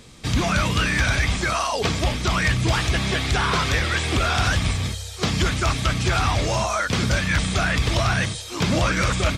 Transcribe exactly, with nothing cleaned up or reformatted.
You're just a coward in your safe place. When you're